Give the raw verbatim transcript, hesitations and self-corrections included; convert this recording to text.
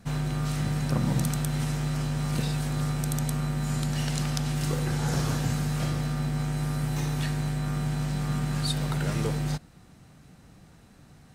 Se va cargando.